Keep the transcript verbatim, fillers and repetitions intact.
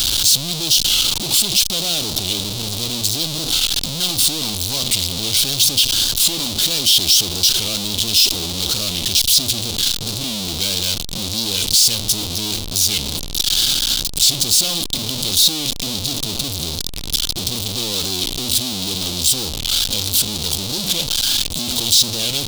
seguidas. O que foi de esperar ocorreu no Provedor em dezembro não foram votos de boas festas, foram queixas sobre as crónicas ou uma crónica específica de Bruno Nogueira no dia sete de dezembro. Citação do parecer emitido pelo Provedor. O Provedor ouviu e analisou a referida rubrica e considera